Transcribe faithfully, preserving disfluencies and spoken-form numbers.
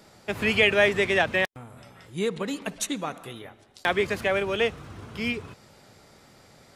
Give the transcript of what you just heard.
Free की advice देके जाते हैं। ये बड़ी अच्छी बात कही आप। अभी एक सब्सक्राइबर बोले कि